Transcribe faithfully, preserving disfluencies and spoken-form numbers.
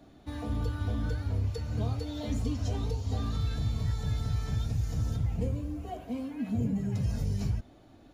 còn lời gì trong ta đến với em hay người